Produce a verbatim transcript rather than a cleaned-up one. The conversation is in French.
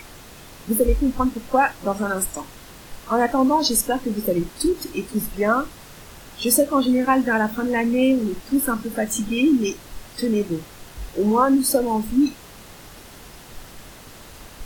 Vous allez comprendre pourquoi dans un instant. En attendant, j'espère que vous allez toutes et tous bien. Je sais qu'en général, vers la fin de l'année, on est tous un peu fatigués, mais tenez bon. Au moins, nous sommes en vie.